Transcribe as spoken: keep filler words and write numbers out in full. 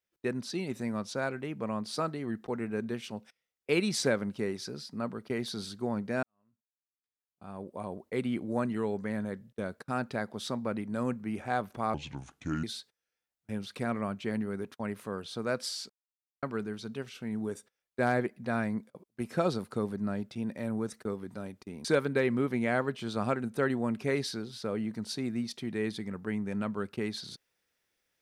didn't see anything on Saturday, but on Sunday reported an additional eighty-seven cases. Number of cases is going down. Uh, a eighty-one-year-old man had uh, contact with somebody known to be have positive case. It was counted on January the twenty-first. So that's, remember, there's a difference between with die, dying because of COVID nineteen and with COVID nineteen. Seven-day moving average is one hundred thirty-one cases, so you can see these two days are going to bring the number of cases